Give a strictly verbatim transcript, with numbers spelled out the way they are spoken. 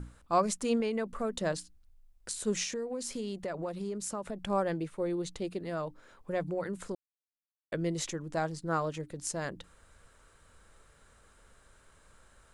Augustine made no protest. So sure was he that what he himself had taught him before he was taken ill would have more influence administered without his knowledge or consent.